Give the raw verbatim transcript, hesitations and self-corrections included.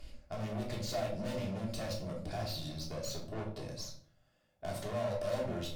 I mean, we could cite many New Testament passages that support this. After all, elders